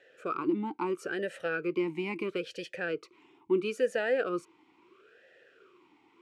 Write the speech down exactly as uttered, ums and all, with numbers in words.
vor allem als eine Frage der Wehrgerechtigkeit, und diese sei aus